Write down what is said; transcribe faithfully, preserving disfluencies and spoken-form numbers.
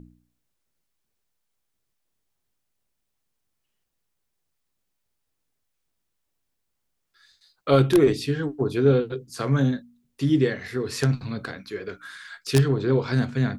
呃，对，其实我觉得咱们第一点是有相同的感觉的。其实我觉得我还想分享